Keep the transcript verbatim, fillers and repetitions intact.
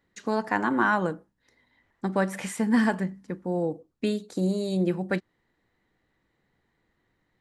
de colocar na mala. Não pode esquecer nada, tipo biquíni, roupa